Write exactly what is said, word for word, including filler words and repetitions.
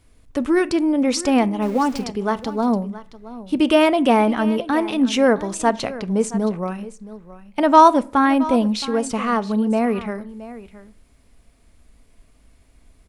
The brute didn't understand that I wanted to be left alone. He began again on the unendurable subject of Miss Milroy, and of all the fine things she was to have when he married her.